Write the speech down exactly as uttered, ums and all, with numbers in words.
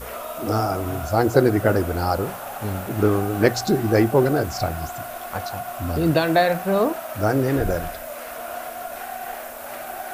Songs అన్ని record అయిపోయినాయి ఆరు. ఇప్పుడు నెక్స్ట్ ఇది అయిపోగానే అది స్టార్ట్ చేస్తాం. అచ్చా, దాని డైరెక్టర్ దాన్ని నేనే డైరెక్టర్.